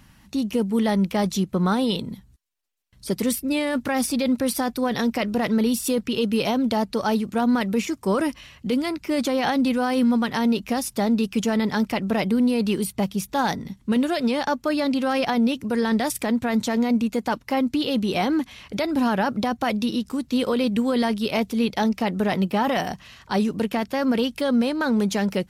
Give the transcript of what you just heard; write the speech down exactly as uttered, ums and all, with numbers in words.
tiga bulan gaji pemain. Seterusnya, Presiden Persatuan Angkat Berat Malaysia P A B M Dato' Ayub Rahmat bersyukur dengan kejayaan diraih Muhammad Anik Kastan di Kejohanan Angkat Berat Dunia di Uzbekistan. Menurutnya, apa yang diraih Anik berlandaskan perancangan ditetapkan P A B M dan berharap dapat diikuti oleh dua lagi atlet angkat berat negara. Ayub berkata mereka memang menjangka